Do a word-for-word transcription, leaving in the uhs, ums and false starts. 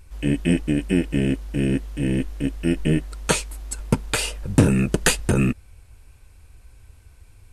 Boom.